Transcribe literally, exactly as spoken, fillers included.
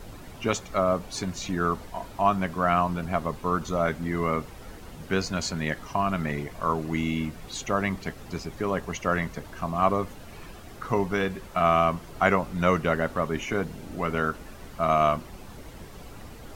Just uh, since you're on the ground and have a bird's eye view of business and the economy, are we starting to, does it feel like we're starting to come out of COVID? Um, I don't know, Doug, I probably should, whether uh,